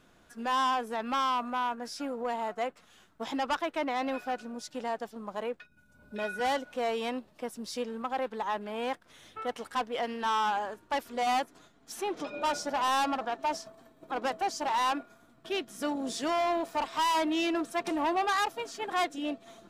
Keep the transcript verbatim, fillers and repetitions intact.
ما زعما ما ماشي هو هذاك، وحنا باقي كنعانيو في هذا المشكل هذا في المغرب، مازال كاين. كتمشي للمغرب العميق كتلقى بان الطفلات في سن ثلاثطاش عام أربعطاش عام كيتزوجوا فرحانين ومساكن هما ما عارفين شين غاديين.